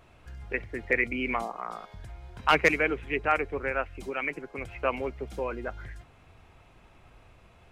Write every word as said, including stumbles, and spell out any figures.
resta in Serie B, ma anche a livello societario tornerà sicuramente perché è una società molto solida.